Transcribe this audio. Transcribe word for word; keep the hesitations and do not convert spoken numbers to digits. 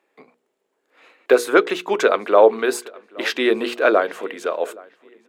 Das wirklich Gute am Glauben ist, ich stehe nicht allein vor dieser Aufgabe.